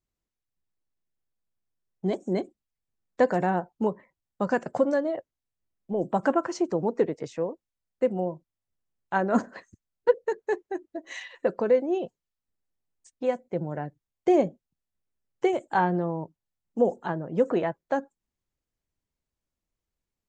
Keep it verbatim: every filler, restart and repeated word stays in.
ね、ね。だから、もう、分かった。こんなね、もう馬鹿馬鹿しいと思ってるでしょ？でも、あのこれに付き合ってもらって、で、あの、もう、あの、よくやった